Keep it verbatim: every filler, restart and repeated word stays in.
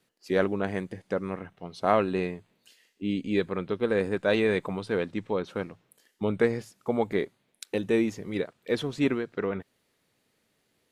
si hay algún agente externo responsable y, y de pronto que le des detalle de cómo se ve el tipo de suelo. Montes es como que él te dice, mira, eso sirve, pero en